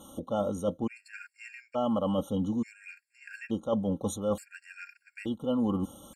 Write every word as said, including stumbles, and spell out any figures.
ka zapuri mara mafenjugu ka bon kosbe ikran wurdu